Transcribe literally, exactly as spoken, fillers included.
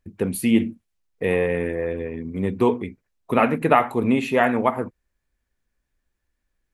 التمثيل، آه، من الدقي. كنا قاعدين كده على الكورنيش يعني، وواحد